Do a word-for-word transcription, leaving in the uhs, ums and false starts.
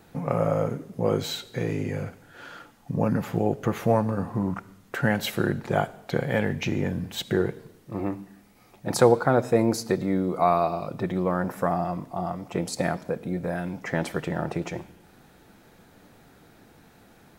uh, was a uh, wonderful performer who transferred that uh, energy and spirit. Mm-hmm. And so what kind of things did you, uh, did you learn from um, James Stamp that you then transferred to your own teaching?